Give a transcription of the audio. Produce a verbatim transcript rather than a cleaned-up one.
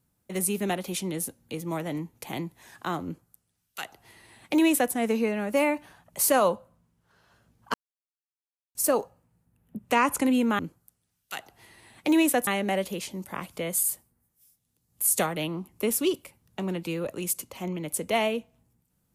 The Ziva meditation is, is more than ten. Um, but anyways, that's neither here nor there. So, uh, so that's going to be my, but anyways, that's my meditation practice starting this week. I'm going to do at least ten minutes a day.